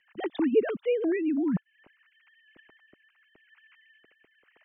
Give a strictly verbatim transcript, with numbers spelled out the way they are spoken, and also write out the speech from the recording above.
That's why you don't see her anymore.